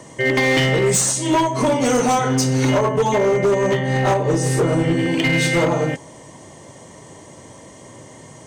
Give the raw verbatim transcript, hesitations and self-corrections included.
Any smoke on your heart, or boredom out with friends.